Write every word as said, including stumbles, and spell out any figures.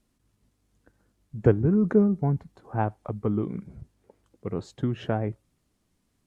The little girl wanted to have a balloon, but was too shy.